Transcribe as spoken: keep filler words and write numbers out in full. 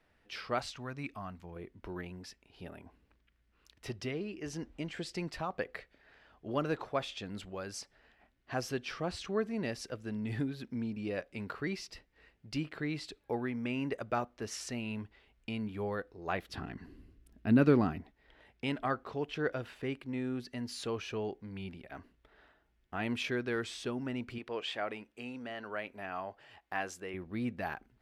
Trustworthy Envoy brings healing. Today is an interesting topic. One of the questions was, has the trustworthiness of the news media increased, decreased, or remained about the same in your lifetime? Another line, in our culture of fake news and social media. I am sure there are so many people shouting amen right now as they read that.